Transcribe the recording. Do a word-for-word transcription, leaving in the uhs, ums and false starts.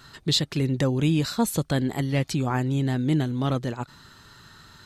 بشكل دوري، خاصة اللاتي يعانين من المرض العقلي.